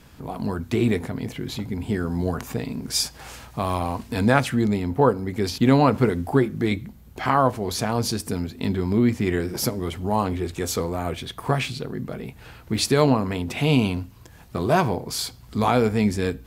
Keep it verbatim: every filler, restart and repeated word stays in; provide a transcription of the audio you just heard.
a lot more data coming through so you can hear more things. Uh, and that's really important because you don't want to put a great big powerful sound systems into a movie theater that something goes wrong, it just gets so loud, it just crushes everybody. We still want to maintain the levels. A lot of the things that